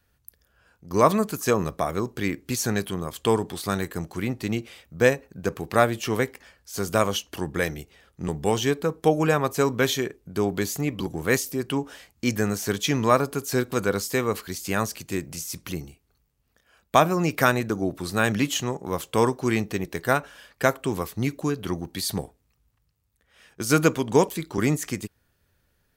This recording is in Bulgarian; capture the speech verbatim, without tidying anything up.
Главната цел на Павел при писането на второ послание към Коринтяни бе да поправи човек, създаващ проблеми, но Божията по-голяма цел беше да обясни благовестието и да насърчи младата църква да расте в християнските дисциплини. Павел ни кани да го опознаем лично във второ Коринтяни така, както в никое друго писмо. За да подготви коринтските